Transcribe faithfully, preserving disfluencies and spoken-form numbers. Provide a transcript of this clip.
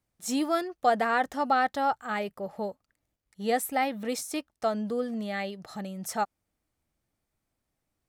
जीवन पदार्थबाट आएको हो, यसलाई वृश्चिक तन्दुल न्याय भनिन्छ।